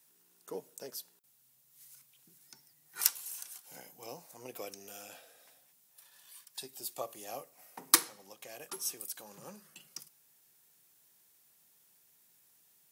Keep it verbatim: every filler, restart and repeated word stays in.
Cool, thanks. Alright, well, I'm going to go ahead and uh, take this puppy out, have a look at it, and see what's going on.